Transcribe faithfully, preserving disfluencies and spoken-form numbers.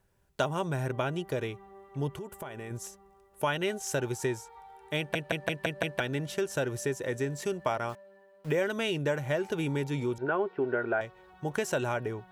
तव्हां महिरबानी करे मुथूट फाइनेंस, फाइनेंस सर्विसेज़ ऐं फाइनेंशियल सर्विसेज़ एजेंसियुनि पारां ॾियण में ईंदड़ हेल्थ वीमे जूं योजनाऊं चूंडण लाइ मूंखे सलाह ॾियो।